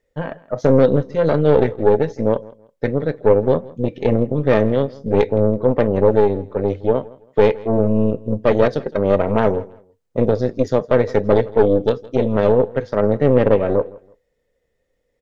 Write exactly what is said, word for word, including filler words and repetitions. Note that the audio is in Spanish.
Ah, o sea, no, no estoy hablando de juguetes, sino tengo un recuerdo de que en un cumpleaños de un compañero del colegio fue un, un payaso que también era mago. Entonces hizo aparecer varios pollitos y el mago personalmente me regaló.